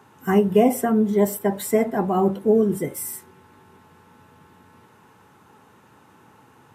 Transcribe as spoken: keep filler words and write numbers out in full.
I guess I'm just upset about all this.